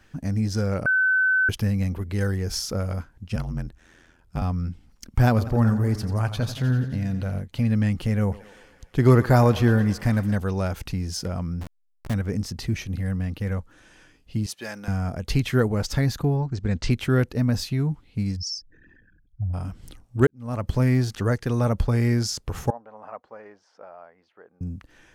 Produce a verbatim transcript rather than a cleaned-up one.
and he's a interesting and gregarious uh, gentleman. Um, Pat was born and raised in Rochester and uh, came to Mankato to go to college here, and he's kind of never left. He's um, kind of an institution here in Mankato. He's been uh, a teacher at West High School. He's been a teacher at M S U. He's uh, written a lot of plays, directed a lot of plays, performed in a lot of plays. Uh, he's written